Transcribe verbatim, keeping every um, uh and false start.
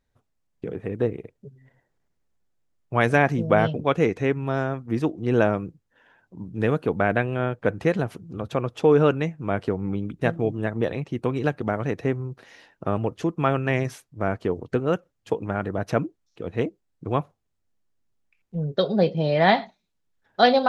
kiểu như thế để ngoài ra thì bà cũng Ok. có thể thêm ờ, ví dụ như là nếu mà kiểu bà đang ờ, cần thiết là ph- nó cho nó trôi hơn ấy mà kiểu mình bị Ừ. nhạt mồm nhạt miệng ấy thì tôi nghĩ là kiểu bà có thể thêm ờ, một chút mayonnaise và kiểu tương ớt trộn vào để bà chấm kiểu thế đúng không? Ừ, tôi cũng thấy thế đấy. Ơ nhưng